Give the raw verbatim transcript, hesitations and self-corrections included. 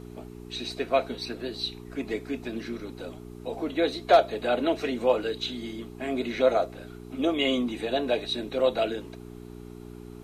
și să te facă să vezi cât de cât în jurul tău. O curiozitate, dar nu frivolă, ci îngrijorată. Nu mi-e indiferent dacă sunt rod alânt.